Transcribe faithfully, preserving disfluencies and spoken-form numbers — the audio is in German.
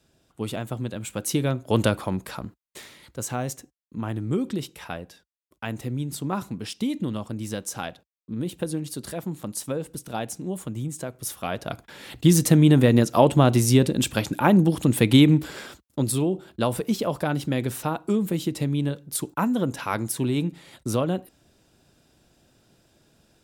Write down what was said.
wo ich einfach mit einem Spaziergang runterkommen kann. Das heißt, meine Möglichkeit, einen Termin zu machen, besteht nur noch in dieser Zeit, mich persönlich zu treffen von zwölf bis dreizehn Uhr, von Dienstag bis Freitag. Diese Termine werden jetzt automatisiert entsprechend eingebucht und vergeben. Und so laufe ich auch gar nicht mehr Gefahr, irgendwelche Termine zu anderen Tagen zu legen, sondern